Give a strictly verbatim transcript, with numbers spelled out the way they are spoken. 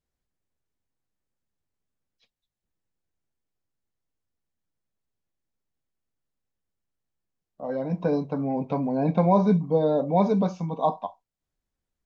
اه يعني انت انت مو... انت مو... يعني انت مواظب، مواظب بس متقطع.